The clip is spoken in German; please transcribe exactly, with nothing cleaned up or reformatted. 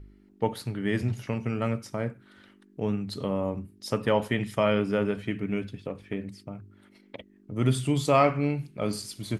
Boxen gewesen, schon für eine lange Zeit. Und ähm, es hat ja auf jeden Fall sehr, sehr viel benötigt, auf jeden Fall. Würdest du sagen, also es ist ein bisschen